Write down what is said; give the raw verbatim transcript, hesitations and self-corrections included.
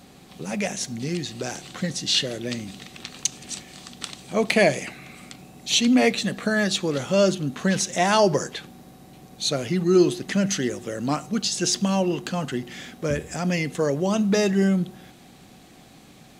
Well, I got some news about Princess Charlene. Okay, she makes an appearance with her husband, Prince Albert. So he rules the country over there, which is a small little country. But, I mean, for a one-bedroom